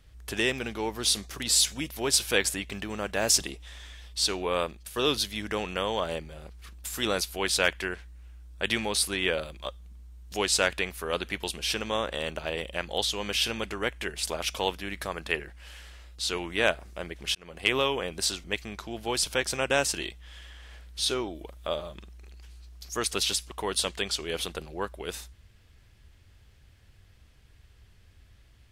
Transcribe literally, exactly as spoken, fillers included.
Today I'm going to go over some pretty sweet voice effects that you can do in Audacity. So uh, for those of you who don't know, I am a freelance voice actor. I do mostly uh, voice acting for other people's machinima, and I am also a machinima director slash Call of Duty commentator. So yeah, I make machinima in Halo, and this is making cool voice effects in Audacity. So um, first let's just record something so we have something to work with.